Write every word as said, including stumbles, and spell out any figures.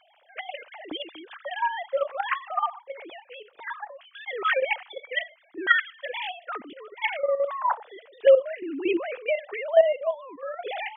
So we went really over.